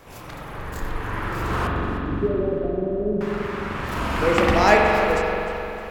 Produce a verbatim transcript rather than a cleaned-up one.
There's a bike.